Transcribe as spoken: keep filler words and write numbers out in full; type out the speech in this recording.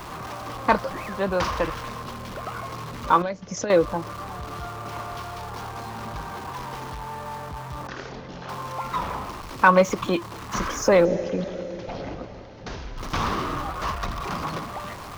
Cara, tô... Meu Deus, pera. Ah, mas aqui sou eu, tá? Ah, mas esse aqui... Esse aqui sou eu, aqui.